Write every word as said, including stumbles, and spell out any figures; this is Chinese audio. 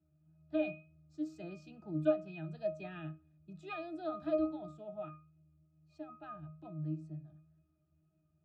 嘿，是谁辛苦赚钱养这个家啊？你居然用这种态度跟我说话！”象爸蹦的一声啊，